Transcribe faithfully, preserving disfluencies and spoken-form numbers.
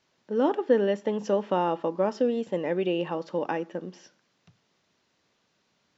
A lot of the listings so far are for groceries and everyday household items.